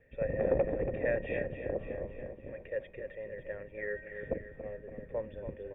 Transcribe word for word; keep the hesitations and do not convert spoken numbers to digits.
So I have my catch, my catch container down here uh, that plumbs into